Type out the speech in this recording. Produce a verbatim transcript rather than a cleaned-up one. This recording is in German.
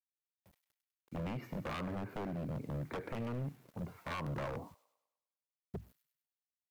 Die nächsten Bahnhöfe liegen in Göppingen und Farmdau.